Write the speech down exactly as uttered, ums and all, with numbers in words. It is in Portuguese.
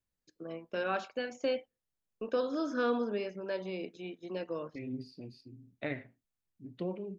né? Então eu acho que deve ser em todos os ramos mesmo, né, de, de, de negócio. Sim, sim, sim. É, em todo,